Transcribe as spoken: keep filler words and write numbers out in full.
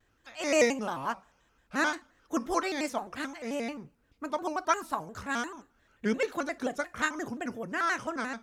เองเหรอฮะคุณพูดได้ไงสองครั้งเองมันต้องพูดว่าตั้งสองครั้งหรือไม่ควรจะเกิดสักครั้งนึงคุณเป็นหัวหน้าเขานะ